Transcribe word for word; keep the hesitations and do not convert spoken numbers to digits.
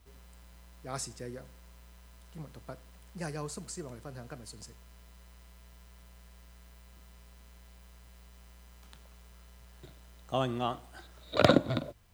也是這樣。經文讀畢，又有蘇牧師為我哋分享今日信息。各位午安。